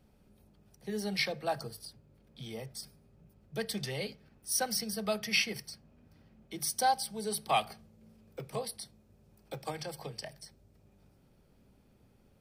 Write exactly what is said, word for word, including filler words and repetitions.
He doesn't shop Lacoste. Yet. But today, something's about to shift. It starts with a spark. A post. A point of contact.